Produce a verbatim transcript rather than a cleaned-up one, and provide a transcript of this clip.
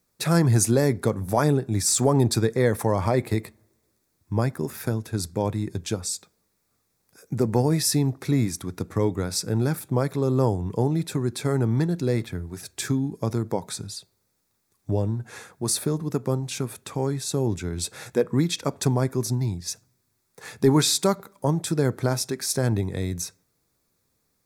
time his leg got violently swung into the air for a high kick, Michael felt his body adjust. The boy seemed pleased with the progress and left Michael alone, only to return a minute later with two other boxes. One was filled with a bunch of toy soldiers that reached up to Michael's knees. They were stuck onto their plastic standing aids.